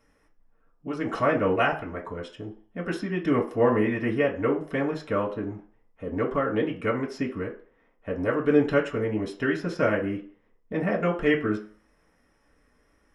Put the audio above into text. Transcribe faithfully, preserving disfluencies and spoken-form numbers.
was inclined to laugh at my question, and proceeded to inform me that he had no family skeleton, had no part in any government secret, had never been in touch with any mysterious society, and had no papers